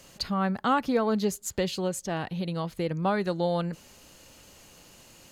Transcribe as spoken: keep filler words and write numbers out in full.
Time archaeologist specialist uh, heading off there to mow the lawn.